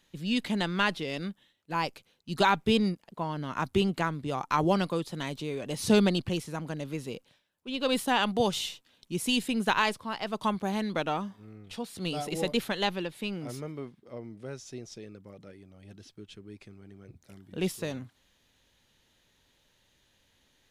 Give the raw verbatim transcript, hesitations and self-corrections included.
if you can imagine, like, you got, I've been Ghana, I've been Gambia, I want to go to Nigeria. There's so many places I'm going to visit. When you go inside and Bush, you see things that eyes can't ever comprehend, brother. Mm. Trust me, like it's, it's a different level of things. I remember um, Vez saying, saying about that, you know, he had a spiritual awakening when he went to Gambia. Listen.